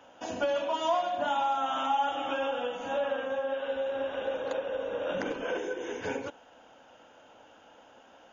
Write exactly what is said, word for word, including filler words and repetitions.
به مادر برسه.